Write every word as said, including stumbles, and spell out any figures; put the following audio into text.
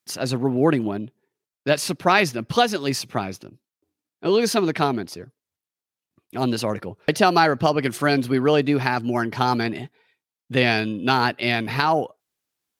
as a rewarding one that surprised them, pleasantly surprised them. Now look at some of the comments here on this article. I tell my Republican friends we really do have more in common than not, and how